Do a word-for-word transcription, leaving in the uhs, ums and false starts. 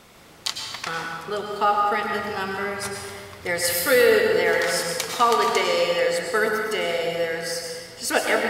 Uh, little paw print with numbers. There's fruit, there's holiday, there's birthday, there's just about every